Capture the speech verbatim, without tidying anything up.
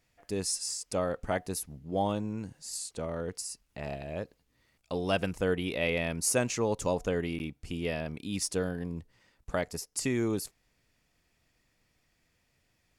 Practice start. Practice one starts at eleven thirty a.m. Central, twelve thirty p.m. Eastern. Practice two is